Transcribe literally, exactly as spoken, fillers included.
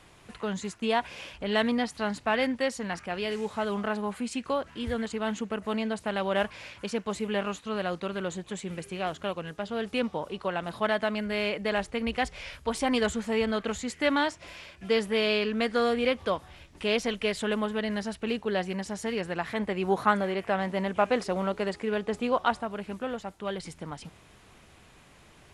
consistía en láminas transparentes en las que había dibujado un rasgo físico y donde se iban superponiendo hasta elaborar ese posible rostro del autor de los hechos investigados. Claro, con el paso del tiempo y con la mejora también de, de las técnicas, pues se han ido sucediendo otros sistemas, desde el método directo, que es el que solemos ver en esas películas y en esas series de la gente dibujando directamente en el papel según lo que describe el testigo, hasta, por ejemplo, los actuales sistemas.